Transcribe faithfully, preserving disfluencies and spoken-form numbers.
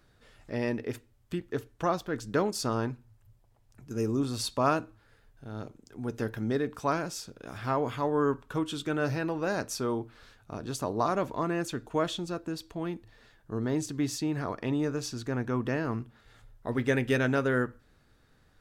And if if prospects don't sign, do they lose a spot uh, with their committed class? How how are coaches going to handle that? So uh, just a lot of unanswered questions at this point. It remains to be seen how any of this is going to go down. Are we going to get another